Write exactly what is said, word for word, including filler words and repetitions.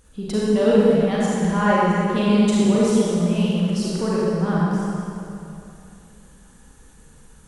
He took note of the handsome tide as they came into Oyster le Main with the support of the monks.